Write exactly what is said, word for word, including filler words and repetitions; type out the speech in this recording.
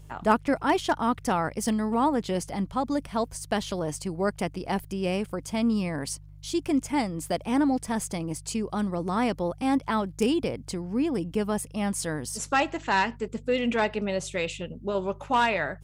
Doctor Aisha Akhtar is a neurologist and public health specialist who worked at the F D A for ten years. She contends that animal testing is too unreliable and outdated to really give us answers. Despite the fact that the Food and Drug Administration will require